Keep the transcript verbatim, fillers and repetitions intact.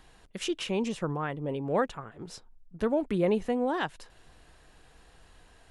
If she changes her mind many more times, there won't be anything left.